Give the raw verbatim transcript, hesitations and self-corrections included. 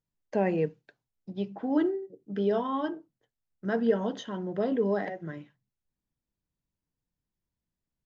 طيب، يكون بيقعد ما بيقعدش على الموبايل وهو قاعد معاها.